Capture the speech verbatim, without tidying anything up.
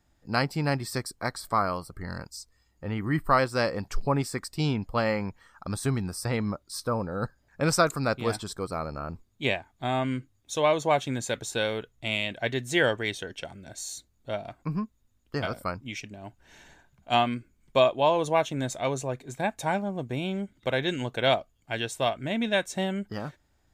nineteen ninety-six X-Files appearance, and he reprised that in twenty sixteen playing, I'm assuming, the same stoner. And aside from that, the yeah. list just goes on and on. Yeah. Um. So I was watching this episode, and I did zero research on this. Uh, mm-hmm. Yeah, uh, that's fine. You should know. Um. But while I was watching this, I was like, is that Tyler Labine? But I didn't look it up. I just thought, maybe that's him. Yeah.